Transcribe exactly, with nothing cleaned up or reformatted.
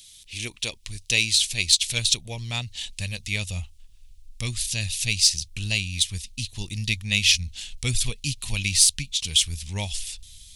He looked up with dazed face, first at one man, then at the other. Both their faces blazed with equal indignation. Both were equally speechless with wrath.